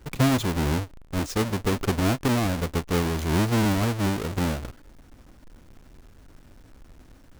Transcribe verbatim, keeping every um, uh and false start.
the King's Review, and said that they could not deny but that there was reason lively of the matter.